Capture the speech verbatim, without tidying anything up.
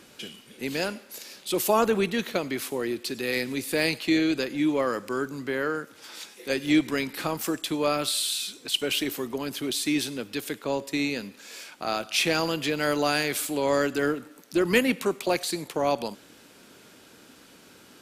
Amen? So, Father, we do come before you today, and we thank you that you are a burden bearer, that you bring comfort to us, especially if we're going through a season of difficulty and uh, challenge in our life, Lord. There, there are many perplexing problems.